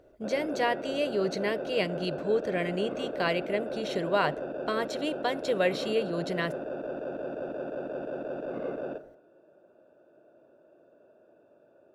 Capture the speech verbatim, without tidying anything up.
जनजातीय योजना के अंगीभूत रणनीति कार्यक्रम की शुरुआत पांचवी पंचवर्षीय योजना